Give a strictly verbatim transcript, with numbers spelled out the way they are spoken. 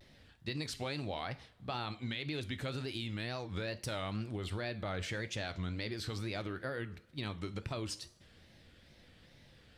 Didn't explain why. Um, maybe it was because of the email that um, was read by Sherry Chapman. Maybe it's because of the other, or, you know, the, the post.